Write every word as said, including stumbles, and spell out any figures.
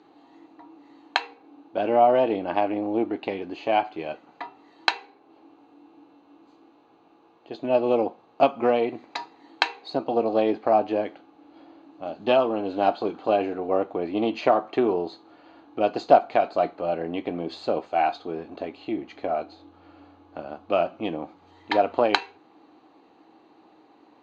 Better already, and I haven't even lubricated the shaft yet. Just another little upgrade. Simple little lathe project. Uh, Delrin is an absolute pleasure to work with. You need sharp tools, but the stuff cuts like butter, and you can move so fast with it and take huge cuts. Uh, but, you know, you got to play